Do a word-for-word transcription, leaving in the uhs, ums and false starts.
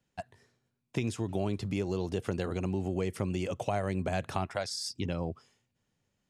things were going to be a little different. They were going to move away from the acquiring bad contracts, you know,